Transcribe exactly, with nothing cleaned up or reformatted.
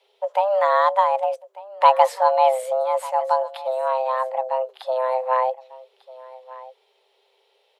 Não tem nada, eles não tem nada. Pega a sua mesinha, seu banquinho, aí abre o banquinho, aí vai.